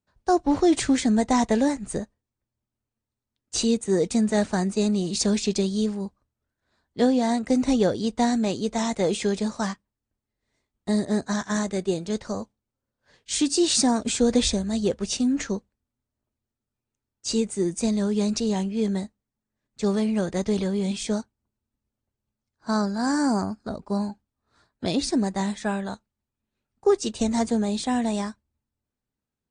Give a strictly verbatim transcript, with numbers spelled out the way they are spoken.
倒不会出什么大的乱子。妻子正在房间里收拾着衣物，刘源跟他有一搭没一搭地说着话，嗯嗯啊啊地点着头，实际上说的什么也不清楚。妻子见刘源这样郁闷，就温柔地对刘源说：好了，老公，没什么大事儿了，过几天他就没事了呀。